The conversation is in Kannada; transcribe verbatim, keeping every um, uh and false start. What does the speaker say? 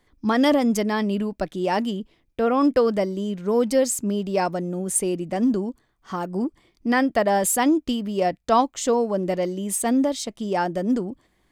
ಮನರಂಜನಾ ನಿರೂಪಕಿಯಾಗಿ ಟೊರೊಂಟೊದಲ್ಲಿ ರೋಜರ್ಸ್ ಮೀಡಿಯಾವನ್ನು ಸೇರಿದಂದು ಹಾಗೂ ನಂತರ ಸನ್ ಟಿವಿಯ ಟಾಕ್ ಶೋವೊಂದರಲ್ಲಿ ಸಂದರ್ಶಕಿಯಾದಂದು